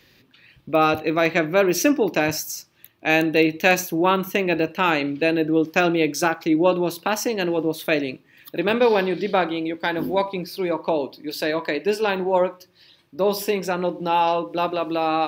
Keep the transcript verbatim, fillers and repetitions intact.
But if I have very simple tests and they test one thing at a time, then it will tell me exactly what was passing and what was failing. Remember, when you're debugging, you're kind of walking through your code. You say, okay, this line worked, those things are not null, blah, blah, blah.